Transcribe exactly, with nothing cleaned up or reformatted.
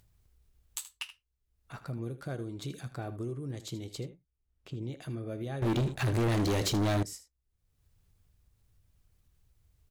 Akamuri karungi aka bururu na kinekye kiine amababi abiri ag'erangi ya kinyaatsi.